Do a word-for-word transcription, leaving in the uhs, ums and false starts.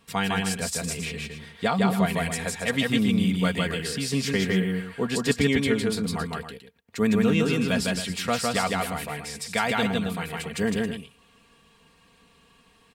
Finance destination. Yahoo, Yahoo Finance has everything you need, whether you're a seasoned trader or just dipping your toes into the market. Join the millions of investors who trust Yahoo Finance. Guide them on the financial journey.